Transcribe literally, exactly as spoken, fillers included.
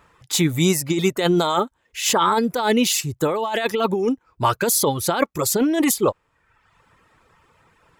रातची वीज गेली तेन्ना शांत आनी शीतळ वाऱ्याक लागून म्हाका संवसार प्रसन्न दिसलो.